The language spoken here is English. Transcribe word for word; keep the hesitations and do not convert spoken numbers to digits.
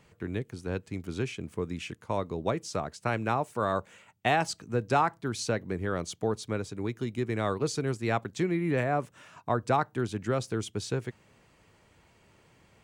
Doctor Nick is the head team physician for the Chicago White Sox. Time now for our Ask the Doctor segment here on Sports Medicine Weekly, giving our listeners the opportunity to have our doctors address their specific